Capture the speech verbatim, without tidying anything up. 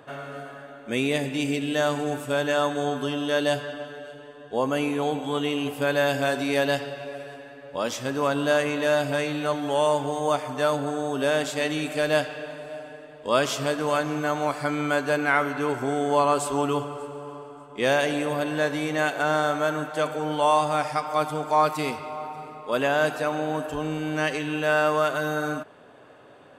من يهده الله فلا مضل له ومن يضلل فلا هادي له، وأشهد أن لا إله إلا الله وحده لا شريك له، وأشهد أن محمدًا عبده ورسوله. يا أيها الذين آمنوا اتقوا الله حق تقاته ولا تموتن إلا وأنتم